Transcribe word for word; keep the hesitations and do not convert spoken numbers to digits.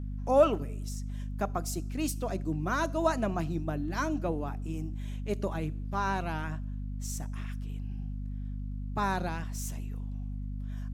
Always, kapag si Kristo ay gumagawa ng mahimalang gawain, ito ay para sa akin, para sa iyo.